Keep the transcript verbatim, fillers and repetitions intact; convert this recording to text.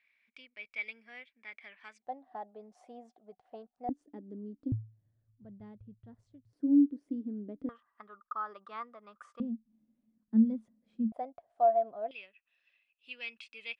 by telling her that her husband had been seized with faintness at the meeting, but that he trusted soon to see him better and would call again the next day. Unless she sent for him earlier, he went directly